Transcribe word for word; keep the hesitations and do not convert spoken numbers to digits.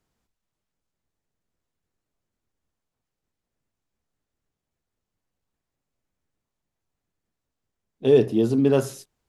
Evet, yazın biraz